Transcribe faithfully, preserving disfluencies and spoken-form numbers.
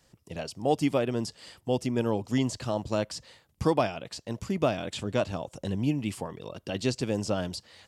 It has multivitamins, multi-mineral greens complex, probiotics and prebiotics for gut health, an immunity formula, digestive enzymes,